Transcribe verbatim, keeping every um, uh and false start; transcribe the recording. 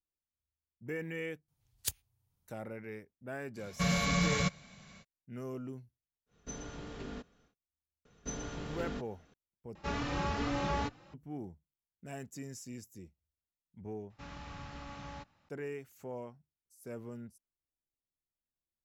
Benue karịrị Niger site n'olu. Mwepụ pụtara tupu nineteen sixty bụ three four seven